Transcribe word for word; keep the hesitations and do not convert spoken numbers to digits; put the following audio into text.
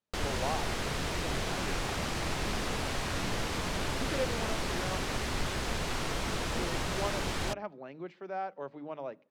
Have language for that, or if we want to like